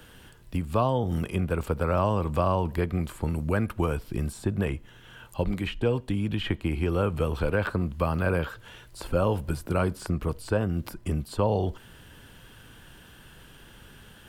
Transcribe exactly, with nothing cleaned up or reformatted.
Die Wahlen in der Federalwahlgegend von Wentworth in Sydney haben gestellt die jüdische Kehille, welche rechnet beanärig zwölf bis dreizehn Prozent in Zoll,